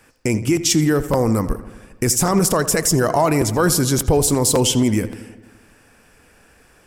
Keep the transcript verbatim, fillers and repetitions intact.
and get you your phone number. It's time to start texting your audience versus just posting on social media.